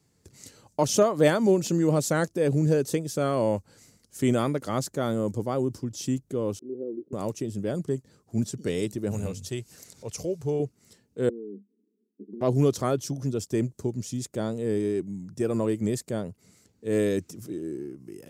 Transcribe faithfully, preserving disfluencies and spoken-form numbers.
Og så Vermund, som jo har sagt, at hun havde tænkt sig at finde andre græsgange og på vej ud i politik, og så nu havde hun aftjent sin værnepligt. Hun er tilbage, det vil hun have os til at tro på. Øh, der var et hundrede og tredive tusind, der stemte på dem sidste gang. Øh, det er der nok ikke næste gang. Øh,